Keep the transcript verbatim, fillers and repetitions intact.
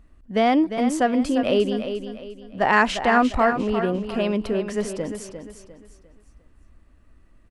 Then, in seventeen eighty, the Ashdown Park Meeting came into existence.